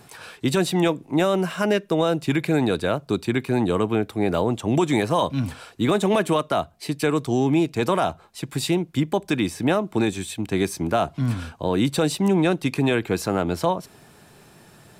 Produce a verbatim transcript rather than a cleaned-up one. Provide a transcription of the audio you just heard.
이천십육 년 한 해 동안 뒤를 캐는 여자 또 뒤를 캐는 여러분을 통해 나온 정보 중에서 음. 이건 정말 좋았다. 실제로 도움이 되더라 싶으신 비법들이 있으면 보내주시면 되겠습니다. 음. 어, 이천십육 년 디캐니얼을 결산하면서